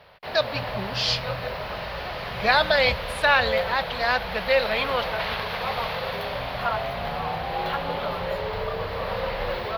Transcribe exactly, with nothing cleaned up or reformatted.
הביקוש, גם ההיצע לאט לאט גדל, ראינו אותה